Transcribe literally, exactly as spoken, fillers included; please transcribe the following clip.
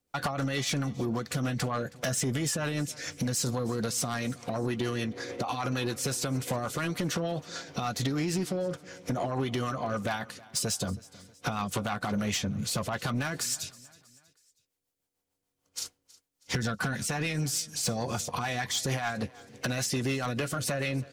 automation, we would come into our S C V settings, and this is where we would assign, are we doing the automated system for our frame control uh, to do easy fold, and are we doing our vac system uh, for vac automation. So if I come next, here's our current settings. So if I actually had an S C V on a different setting,